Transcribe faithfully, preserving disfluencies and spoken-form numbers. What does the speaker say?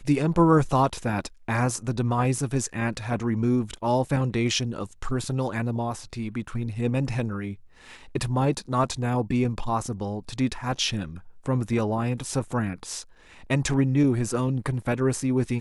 The emperor thought that, as the demise of his aunt had removed all foundation of personal animosity between him and Henry, it might not now be impossible to detach him from the alliance of France, and to renew his own confederacy with